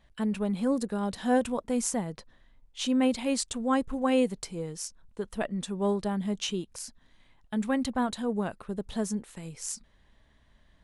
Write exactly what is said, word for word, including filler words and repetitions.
And when Hildegard heard what they said, she made haste to wipe away the tears that threatened to roll down her cheeks, and went about her work with a pleasant face.